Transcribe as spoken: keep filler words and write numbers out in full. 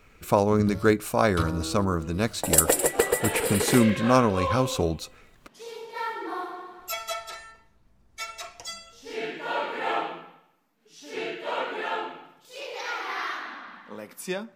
following the Great Fire in the summer of the next year, which consumed not only households, Lekcja